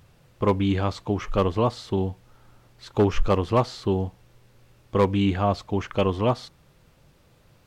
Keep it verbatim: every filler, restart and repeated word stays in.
Probíhá zkouška rozhlasu. Zkouška rozhlasu. Probíhá zkouška rozhlasu.